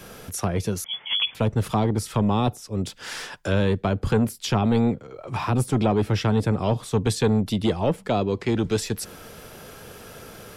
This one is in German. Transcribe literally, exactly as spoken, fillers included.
zeigt. Es ist vielleicht eine Frage des Formats und äh, bei Prince Charming hattest du, glaube ich, wahrscheinlich dann auch so ein bisschen die, die Aufgabe, okay, du bist jetzt